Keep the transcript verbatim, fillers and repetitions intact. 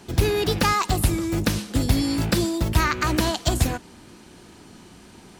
繰り返すリーカーネーション。